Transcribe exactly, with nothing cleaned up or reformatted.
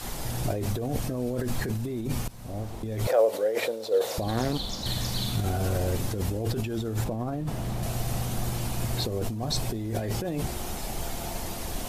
I don't know what it could be. Well, the calibrations are fine. Uh, the voltages are fine. So it must be, I think,